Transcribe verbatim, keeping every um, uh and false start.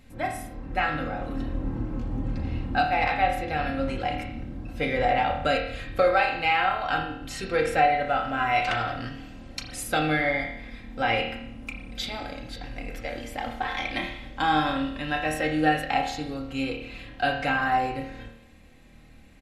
That's down the road. Okay, I gotta sit down and really like figure that out. But for right now, I'm super excited about my um, summer like challenge. I think it's gonna be so fun. Um, and like I said, you guys actually will get a guide